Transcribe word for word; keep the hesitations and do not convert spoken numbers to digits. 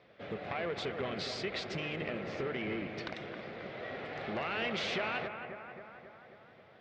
The Pirates have gone sixteen and thirty-eight. Line shot.